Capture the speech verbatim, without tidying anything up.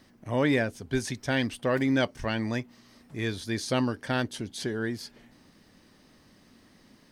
Oh, yeah, it's a busy time starting up finally, is the summer concert series.